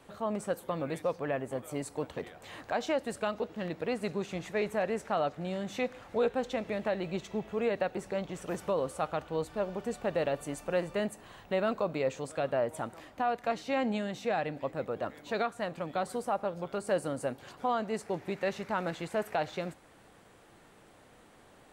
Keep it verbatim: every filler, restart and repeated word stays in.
ხელმისაწვდომობის პოპულარიზაციის კუთხით. კაშიასთვის განკუთვნილი პრიზი გუშინ შვეიცარიის ქალაქ ნიონში უეფა-ს ჩემპიონთა ლიგის ჯგუფური ეტაპის კენჭისყრის ბოლოს საქართველოს ფეხბურთის ფედერაციის პრეზიდენტს ლევან კობიაშვილს გადაეცა. თავად კაშია ნიონში არ იმყოფებოდა. შეგახსენებთ, რომ გასულ საფეხბურთო სეზონზე ჰოლანდიის კლუბ ვიტეში თამაშისას კაშიამ